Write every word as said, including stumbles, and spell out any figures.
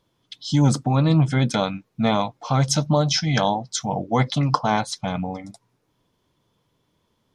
He was born in Verdun, now part of Montreal, to a working-class family.